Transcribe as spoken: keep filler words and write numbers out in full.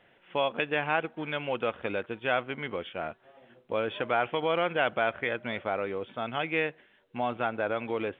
فاقد هر گونه مداخلات جوی می باشد. بارش برف و باران در برخی از میفرای استانهای مازندران، گلستان